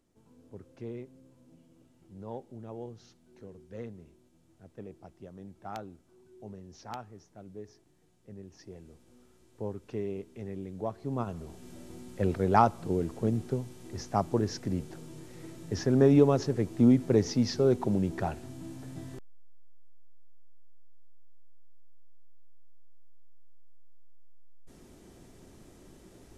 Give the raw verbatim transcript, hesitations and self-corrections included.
¿Por qué no una voz que ordene la telepatía mental o mensajes tal vez en el cielo? Porque en el lenguaje humano, el relato o el cuento está por escrito. Es el medio más efectivo y preciso de comunicar.